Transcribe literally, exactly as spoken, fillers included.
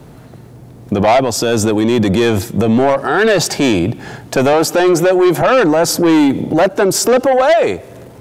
The Bible says that we need to give the more earnest heed to those things that we've heard, lest we let them slip away